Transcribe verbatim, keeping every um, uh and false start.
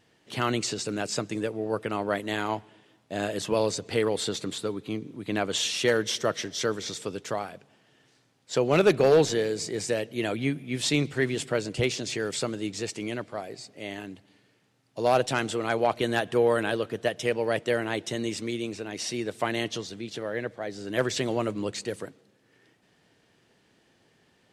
accounting system. That's something that we're working on right now, uh, as well as the payroll system, so that we can we can have a shared structured services for the tribe. So one of the goals is is that, you know, you you've seen previous presentations here of some of the existing enterprise, and a lot of times when I walk in that door and I look at that table right there and I attend these meetings and I see the financials of each of our enterprises, and every single one of them looks different.